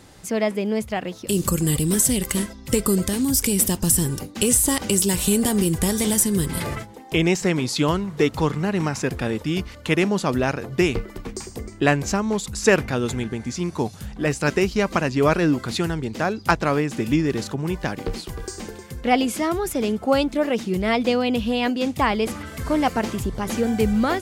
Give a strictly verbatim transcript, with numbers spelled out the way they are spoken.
horas de nuestra región. En Cornare Más Cerca, te contamos qué está pasando. Esta es la agenda ambiental de la semana. En esta emisión de Cornare Más Cerca de ti, queremos hablar de... Lanzamos Cerca dos mil veinticinco, la estrategia para llevar educación ambiental a través de líderes comunitarios. Realizamos el encuentro regional de O N G ambientales con la participación de más